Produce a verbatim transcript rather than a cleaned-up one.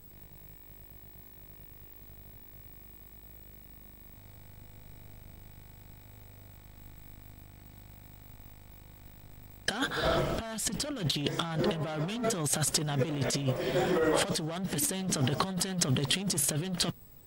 Parasitology and environmental sustainability. forty-one percent of the content of the twenty-seven top